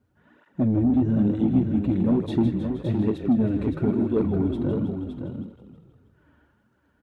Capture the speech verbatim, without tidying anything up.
at myndighederne ikke vil give lov til, at lastbilerne kan køre ud af hovedstaden.